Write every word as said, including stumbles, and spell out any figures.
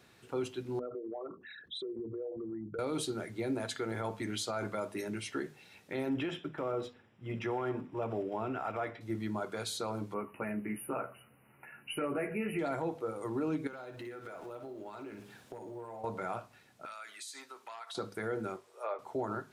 posted in level one, so you'll be able to read those. And again, that's going to help you decide about the industry. And just because you join level one, I'd like to give you my best-selling book, Plan B Sucks. So that gives you, I hope, a, a really good idea about level one and what we're all about. Uh, you see the box up there in the uh, corner.